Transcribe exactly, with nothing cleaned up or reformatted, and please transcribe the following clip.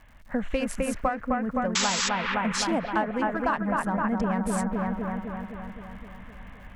Her face was sparkling with delight, and she had utterly forgotten herself in the dance.